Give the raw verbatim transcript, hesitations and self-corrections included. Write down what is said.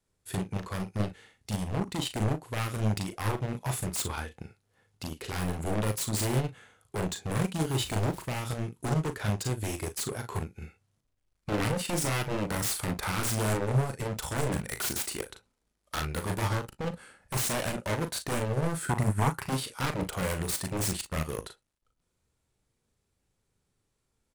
finden konnten, die mutig genug waren, die Augen offen zu halten, die kleinen Wunder zu sehen und neugierig genug waren, unbekannte Wege zu erkunden. Manche sagen, dass Phantasia nur in Träumen existiert. Andere behaupten, es sei ein Ort, der nur für die wirklich Abenteuerlustigen sichtbar wird.